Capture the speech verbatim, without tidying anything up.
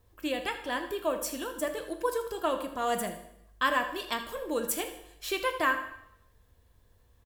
ক্রিয়াটা ক্লান্তিকর ছিল যাতে উপযুক্ত কাউকে পাওয়া যায়, আর আপনি এখন বলছেন সেটা টাক।